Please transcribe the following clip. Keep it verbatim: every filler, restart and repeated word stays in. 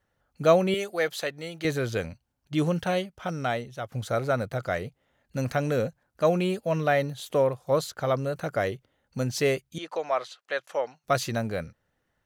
गावनि वेबसाइटनि गेजेरजों दिहुनथाइ फाननाय जाफुंसार जानो थाखाय नोंथांनो गावनि अनलाइन स्ट'र ह'स्ट खालामनो थाखाय मोनसे ई-कमार्स प्लेटफर्म बासिनांगोन।